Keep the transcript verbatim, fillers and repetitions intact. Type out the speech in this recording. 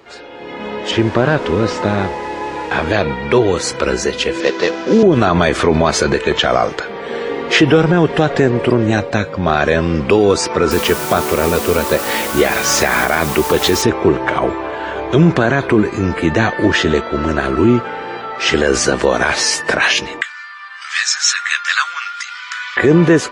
Și împăratul ăsta avea douăsprezece fete, una mai frumoasă decât cealaltă, și dormeau toate într-un iatac mare, în douăsprezece paturi alăturate. Iar seara, după ce se culcau, împăratul închidea ușile cu mâna lui și le zăvora strașnic. Vezi însă că de la un timp, când